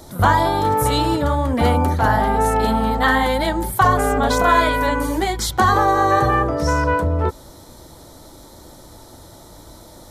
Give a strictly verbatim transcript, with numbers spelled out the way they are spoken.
Weil sie um den Kreis in einem Fass mal streifen mit Spaß.